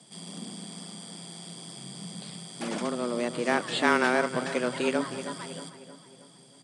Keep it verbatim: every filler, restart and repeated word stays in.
De acuerdo, lo voy a tirar. Se van a ver por qué lo tiro.